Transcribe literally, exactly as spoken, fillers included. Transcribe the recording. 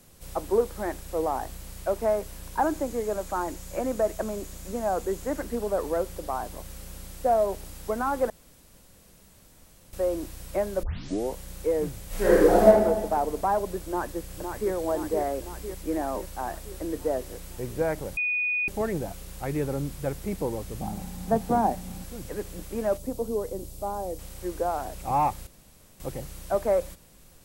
a blueprint for life, okay? I don't think you're going to find anybody, I mean, you know, there's different people that wrote the Bible. So we're not going to thing in the Bible is true with the Bible. The Bible does not just appear one day, you know, uh, in the desert. Exactly. Supporting that idea that a, that a people wrote the Bible. That's right. You know, people who are inspired through God. Ah, okay. Okay.